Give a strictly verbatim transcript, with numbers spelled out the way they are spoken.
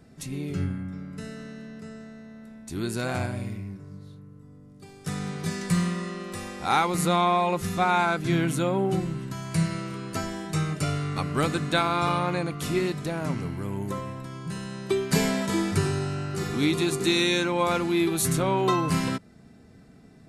tear to his eyes. I was all of five years old, my brother Don and a kid down the road. We just did what we was told.